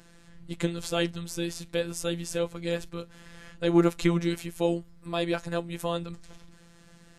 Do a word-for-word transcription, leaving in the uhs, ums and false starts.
You couldn't have saved them, so it's better to save yourself, I guess, but they would have killed you if you fall. Maybe I can help you find them.